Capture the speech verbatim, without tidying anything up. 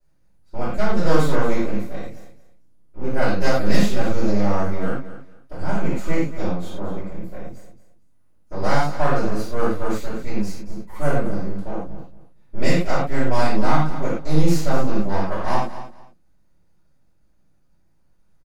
So when it comes to those who are weak in faith, we've got a definition of who they are here, but how do we treat those who are weak in faith? The last part of this verse, verse thirteen, is incredibly important. Make up your mind not to put any stumbling block or obstacle